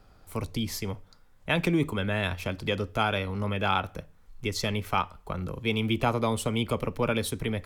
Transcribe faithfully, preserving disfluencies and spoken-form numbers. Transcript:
fortissimo. E anche lui, come me, ha scelto di adottare un nome d'arte dieci anni fa, quando viene invitato da un suo amico a proporre le sue prime